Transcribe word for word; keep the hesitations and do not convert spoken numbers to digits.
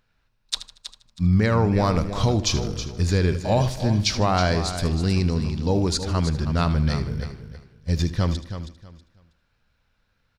marijuana culture is that it often tries to lean on the lowest common denominator as it comes